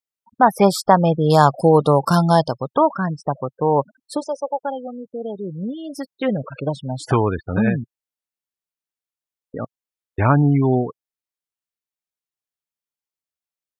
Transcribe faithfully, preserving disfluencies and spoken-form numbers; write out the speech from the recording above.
まあ、接したメディア、行動、考えたこと、感じたこと、そしてそこから読み取れるニーズっていうのを書き出しました。そうでしたね。うん、や、ヤニを、